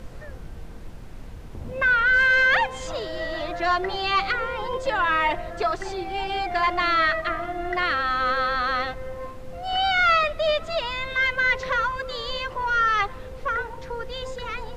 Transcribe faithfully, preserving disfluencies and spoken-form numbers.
拿起这面卷儿就许个难难，念的进来嘛愁的欢，放出的闲